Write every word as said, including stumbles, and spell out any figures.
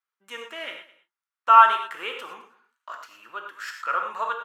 विद्यन्ते तानि क्रेतुम् अतीव दुष्करं भवति।